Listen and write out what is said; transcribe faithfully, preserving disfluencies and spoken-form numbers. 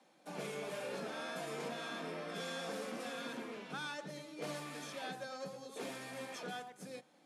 Hiding in the shadows, retracting